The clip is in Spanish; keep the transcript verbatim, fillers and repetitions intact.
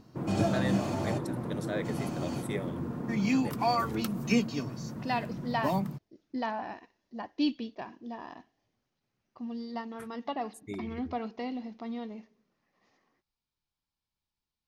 También hay mucha gente que no sabe que existe la opción. You are ridiculous. Claro, la, ¿no? la, la típica, la como la normal para, sí. al menos para ustedes los españoles.